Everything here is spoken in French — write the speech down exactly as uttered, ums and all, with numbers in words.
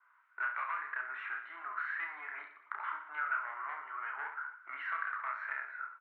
La parole est à Monsieur Dino Cinieri pour soutenir l'amendement numéro huit cent quatre-vingt-seize.